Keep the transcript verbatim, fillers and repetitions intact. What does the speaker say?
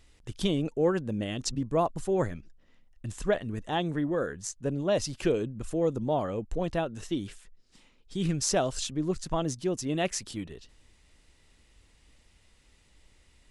The king ordered the man to be brought before him, and threatened with angry words that unless he could, before the morrow, point out the thief, he himself should be looked upon as guilty and executed.